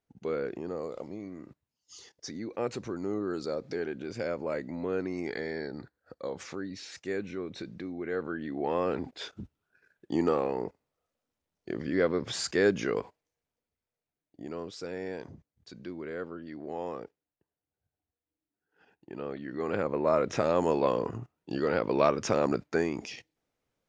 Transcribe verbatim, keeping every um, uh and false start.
But you know, I mean, to you entrepreneurs out there that just have like money and a free schedule to do whatever you want, you know, if you have a schedule, you know what I'm saying, to do whatever you want, you know, you're gonna have a lot of time alone. You're gonna have a lot of time to think.